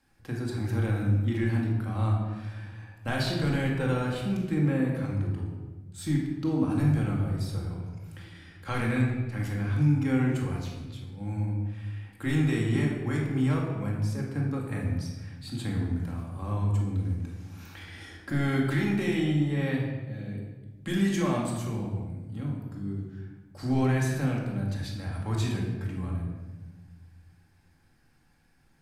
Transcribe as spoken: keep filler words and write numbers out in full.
밭에서 장사라는 일을 하니까 날씨 변화에 따라 힘듦의 강도도 수입도 많은 변화가 있어요. 가을에는 장사가 한결 좋아지겠죠. 그린데이의 Wake Me Up When September Ends 신청해봅니다. 아, 좋은 노래인데. 그 그린데이의 빌리 조 암스트롱이요, 그 구월에 세상을 떠난 자신의 아버지를 그리워하는